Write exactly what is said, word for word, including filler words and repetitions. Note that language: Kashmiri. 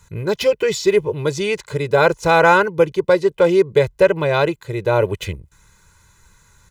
نہ چھِو تُہۍ صرف مزید خریدار ژاران، بلکہ پزِ تۄہہِ بہتر معیارٕکۍ خریدار وٕچھنۍ۔